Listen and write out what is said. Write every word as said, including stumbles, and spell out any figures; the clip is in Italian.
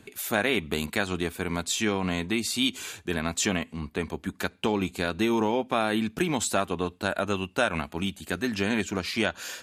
farebbe in caso di affermazione dei sì della nazione un tempo più cattolica d'Europa il primo Stato ad adottare una politica del genere sulla scia